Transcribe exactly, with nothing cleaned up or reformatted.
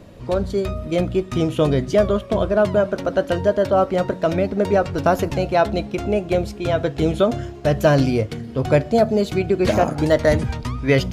कौन सी गेम की theme song है। जी हाँ दोस्तों, अगर आपको यहाँ पर पता चल जाता है तो आप यहाँ पर कमेंट में भी आप बता सकते हैं कि आपने कितने गेम्स की यहाँ पर थीम सॉन्ग पहचान ली है। तो करते हैं अपने इस वीडियो के साथ बिना टाइम वेस्ट